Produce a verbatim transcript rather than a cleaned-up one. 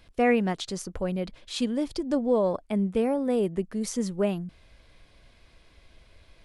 Very much disappointed, she lifted the wool, and there lay the goose's wing.